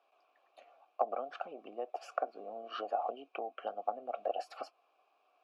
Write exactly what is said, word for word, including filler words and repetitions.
Obrączka i bilet wskazują, że zachodzi tu planowane morderstwo